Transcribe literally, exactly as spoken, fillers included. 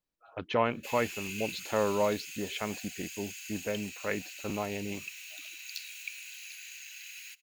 A giant python once terrorized the Ashanti people, who then prayed to Nyeni.